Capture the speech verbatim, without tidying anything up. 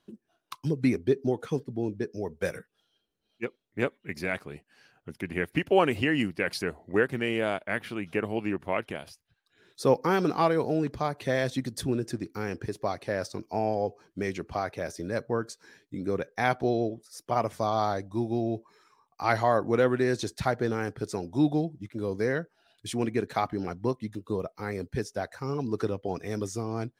I'm going to be a bit more comfortable and a bit more better. Yep. Yep. Exactly. That's good to hear. If people want to hear you, Dexter, where can they uh, actually get a hold of your podcast? So I'm an audio only podcast. You can tune into the I Am Pissed podcast on all major podcasting networks. You can go to Apple, Spotify, Google, iHeart, whatever it is. Just type in I Am Pissed on Google. You can go there. If you want to get a copy of my book, you can go to I am pissed dot com, look it up on Amazon,